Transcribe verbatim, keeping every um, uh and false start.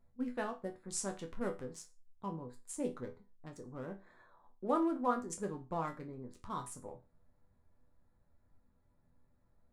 We felt that for such a purpose, almost sacred, as it were, one would want as little bargaining as possible.